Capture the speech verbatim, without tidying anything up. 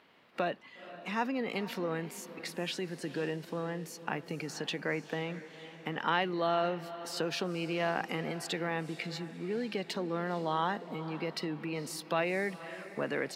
But having an influence, especially if it's a good influence, I think is such a great thing. And I love social media and Instagram because you really get to learn a lot and you get to be inspired, whether it's